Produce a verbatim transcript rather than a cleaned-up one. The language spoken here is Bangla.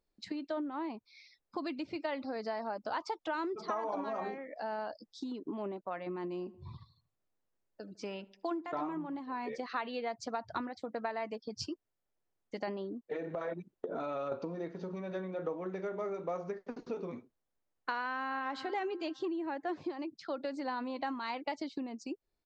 কিছুই তো নয়, খুবই ডিফিকাল্ট হয়ে যায় হয়তো। আচ্ছা, ট্রাম্প ছাড়া তোমার আর কি মনে পড়ে, মানে যে কোনটা তোমার মনে হয় যে হারিয়ে যাচ্ছে বা আমরা ছোটবেলায় দেখেছি যেটা নেই? এর বাইরে তুমি দেখেছো কিনা জানি না, ডবল ডেকার বাস দেখেছো তুমি? আসলে আমি দেখিনি, হয়তো আমি অনেক ছোট ছিলাম, আমি এটা মায়ের কাছে শুনেছি।